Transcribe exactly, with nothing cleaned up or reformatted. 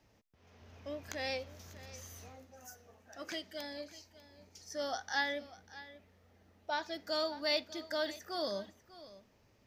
Okay. Okay, guys. So, are about to go where to go to school?